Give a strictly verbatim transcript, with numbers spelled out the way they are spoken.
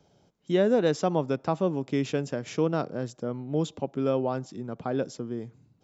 he added that some of the tougher vocations have shown up as the most popular ones in a pilot survey